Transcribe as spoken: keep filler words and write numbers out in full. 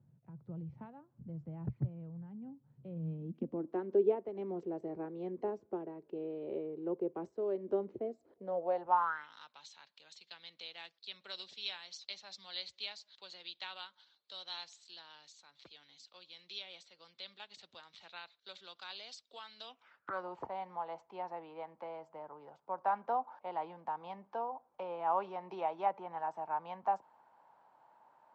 actualizada desde hace un año eh, y que por tanto ya tenemos las herramientas para que lo que pasó entonces no vuelva a pasar, que básicamente era quien producía es, esas molestias pues evitaba todas las sanciones. Hoy en día ya se contempla que se puedan cerrar los locales cuando producen molestias evidentes de ruidos. Por tanto, el ayuntamiento eh, hoy en día ya tiene las herramientas